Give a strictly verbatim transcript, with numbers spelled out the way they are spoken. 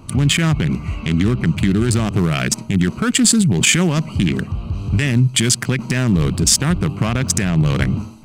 when shopping, and your computer is authorized, and your purchases will show up here. Then just click Download to start the products downloading.